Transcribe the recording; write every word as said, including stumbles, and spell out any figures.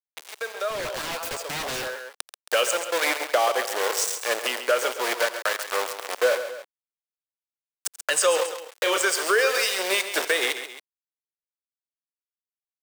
Even though Alex's father doesn't believe God exists, and he doesn't believe that Christ rose from the dead. And so it was this really unique debate